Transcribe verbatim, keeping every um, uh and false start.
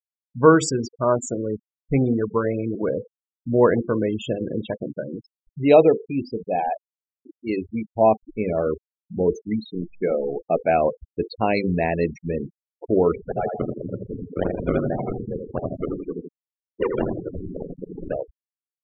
versus constantly pinging your brain with more information and checking things. The other piece of that is we talked in our most recent show about the time management course that I took.